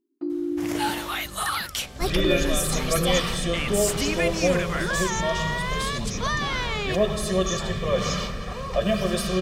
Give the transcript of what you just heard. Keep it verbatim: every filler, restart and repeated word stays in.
И сохраняйте все то, что может быть нашим спасением. И вот сегодняшний праздник. О нем повествует